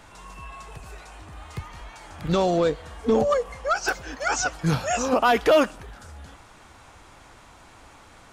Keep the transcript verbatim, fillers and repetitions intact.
No way. No way. Yusuf. Yusuf. I cooked.